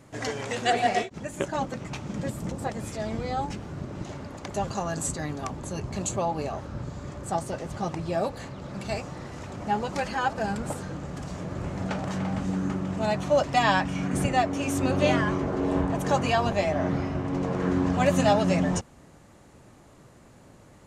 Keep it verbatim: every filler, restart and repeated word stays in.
Okay, this is called the, this looks like a steering wheel. Don't call it a steering wheel, it's a control wheel. It's also, it's called the yoke, okay? Now look what happens when I pull it back. You see that piece moving? Yeah. That's called the elevator. What is an elevator?